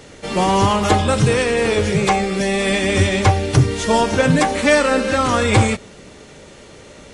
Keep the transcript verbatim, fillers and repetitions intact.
पाण देवी में छो पिन खेर जाई